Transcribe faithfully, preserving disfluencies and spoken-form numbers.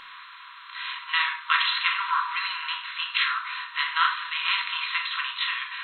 Now, I just came over a really neat feature that NASA made in P six twenty-two